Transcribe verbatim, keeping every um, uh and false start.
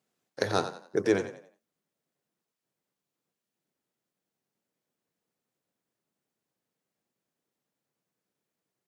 Ajá, ¿qué tiene?